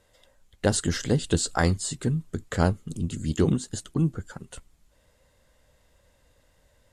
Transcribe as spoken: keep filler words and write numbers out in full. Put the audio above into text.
Das Geschlecht des einzigen bekannten Individuums ist unbekannt.